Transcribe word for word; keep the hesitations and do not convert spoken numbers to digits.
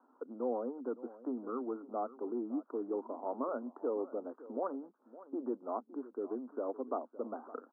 Knowing that the steamer was not to leave for Yokohama until the next morning, he did not disturb himself about the matter.